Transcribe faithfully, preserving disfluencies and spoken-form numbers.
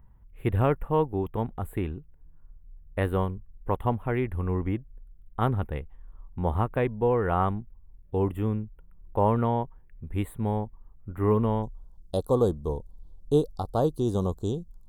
সিদ্ধাৰ্থ গৌতম আছিল এজন প্ৰথম শাৰীৰ ধনুৰ্বিদ, আনহাতে মহাকাব্যৰ ৰাম, অৰ্জুন, কৰ্ণ, ভীষ্ম, দ্ৰোণ, একলব্য এই আটাইকেইজনকেই